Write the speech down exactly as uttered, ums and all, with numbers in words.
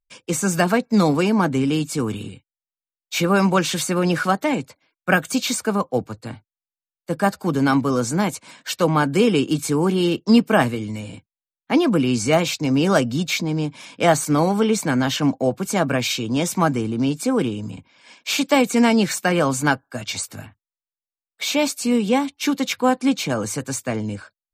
и создавать новые модели и теории. Чего им больше всего не хватает? Практического опыта. Так откуда нам было знать, что модели и теории неправильные? Они были изящными и логичными и основывались на нашем опыте обращения с моделями и теориями. Считайте, на них стоял знак качества. К счастью, я чуточку отличалась от остальных.